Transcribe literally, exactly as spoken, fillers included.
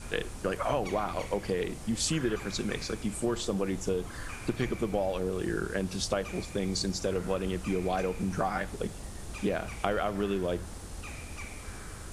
that you're like, oh wow, okay, you see the difference it makes. Like you force somebody to to pick up the ball earlier and to stifle things instead of letting it be a wide open drive. Like, yeah, I, I really like